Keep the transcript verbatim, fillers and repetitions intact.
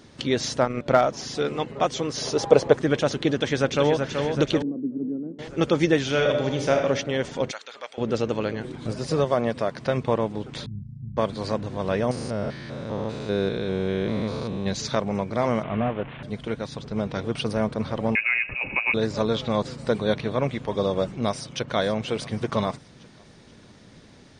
Jaki jest stan prac? No, patrząc z perspektywy czasu, kiedy to się zaczęło, do kiedy ma być zrobione, no to widać, że obwodnica rośnie w oczach. To chyba powód do zadowolenia. Zdecydowanie tak. Tempo robót bardzo zadowalające. Nie z harmonogramem, a nawet w niektórych asortymentach wyprzedzają ten harmonogram. Jest zależne od tego, jakie warunki pogodowe nas czekają, przede wszystkim wykonawcy.